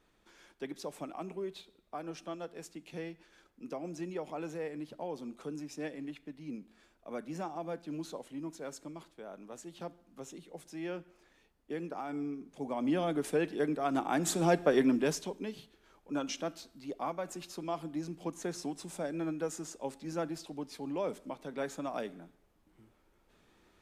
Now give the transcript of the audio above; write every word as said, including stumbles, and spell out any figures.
Da gibt es auch von Android eine Standard-S D K und darum sehen die auch alle sehr ähnlich aus und können sich sehr ähnlich bedienen. Aber diese Arbeit, die muss auf Linux erst gemacht werden. Was ich, hab, was ich oft sehe, irgendeinem Programmierer gefällt irgendeine Einzelheit bei irgendeinem Desktop nicht und anstatt die Arbeit sich zu machen, diesen Prozess so zu verändern, dass es auf dieser Distribution läuft, macht er gleich seine eigene.